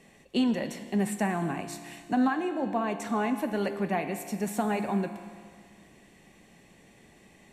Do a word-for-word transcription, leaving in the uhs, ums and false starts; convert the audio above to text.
ended in a stalemate. The money will buy time for the liquidators to decide on the